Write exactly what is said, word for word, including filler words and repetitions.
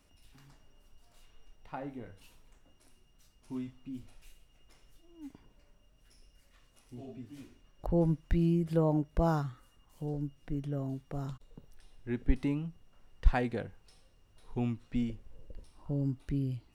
Tiger. Huipi. Khompi longpa. Khompi longpa. Repeating. Tiger. Humpi. Humpi.